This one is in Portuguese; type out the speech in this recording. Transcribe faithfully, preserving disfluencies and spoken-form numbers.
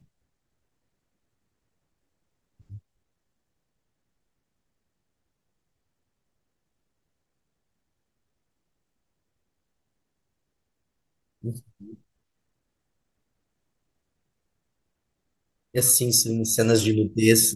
E assim, sim, cenas de nudez.